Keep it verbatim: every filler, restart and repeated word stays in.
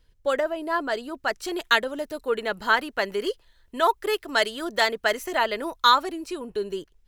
పొడవైన మరియు పచ్చని అడవులతో కూడిన భారీ పందిరి నోక్రెక్ మరియు దాని పరిసరాలను ఆవరించి ఉంటుంది.